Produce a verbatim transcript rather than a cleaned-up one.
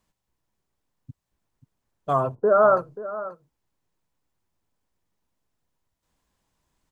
हाँ तो यार,